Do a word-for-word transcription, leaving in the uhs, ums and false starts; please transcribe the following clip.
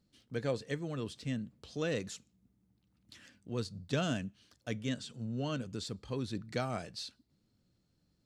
because every one of those ten plagues was done against one of the supposed gods.